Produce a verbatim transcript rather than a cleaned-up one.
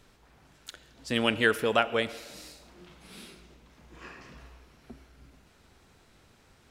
Does anyone here feel that way?